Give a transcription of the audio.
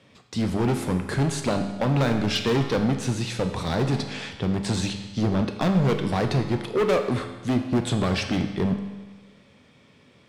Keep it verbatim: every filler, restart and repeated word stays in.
Die wurde von Künstlern online gestellt, damit sie sich verbreitet, damit sie sich jemand anhört, weitergibt oder wie hier zum Beispiel im